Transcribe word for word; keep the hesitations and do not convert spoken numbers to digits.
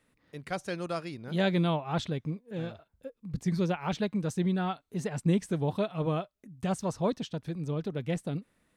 In Castelnaudary, ne? Ja, genau, Arschlecken. Ja. Äh, beziehungsweise Arschlecken, das Seminar ist erst nächste Woche, aber das, was heute stattfinden sollte oder gestern,